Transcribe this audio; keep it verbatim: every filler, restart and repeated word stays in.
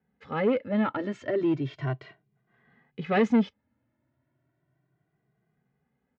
Frei, wenn er alles erledigt hat. Ich weiß nicht,